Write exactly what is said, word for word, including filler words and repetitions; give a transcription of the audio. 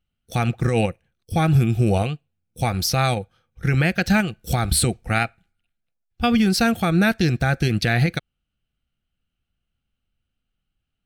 ความโกรธความหึงหวงความเศร้าหรือแม้กระทั่งความสุขครับภาพยนตร์สร้างความน่าตื่นตาตื่นใจให้กับ